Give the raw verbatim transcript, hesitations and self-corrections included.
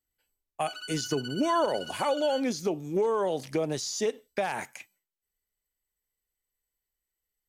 Uh, is the world, how long is the world going to sit back